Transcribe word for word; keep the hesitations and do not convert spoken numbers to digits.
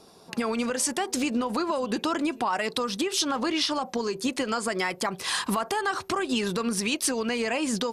Університет відновив аудиторні пари, тож дівчина вирішила полетіти на заняття. В Атенах проїздом, звідси у неї рейс до